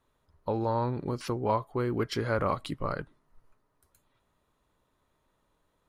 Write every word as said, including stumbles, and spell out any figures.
along with the walkway which it had occupied.